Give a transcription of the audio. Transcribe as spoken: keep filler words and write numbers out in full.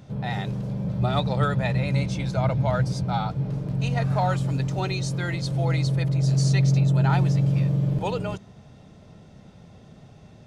And my Uncle Herb had A and H Used Auto Parts. Uh, he had cars from the twenties, thirties, forties, fifties, and sixties when I was a kid. Bullet nose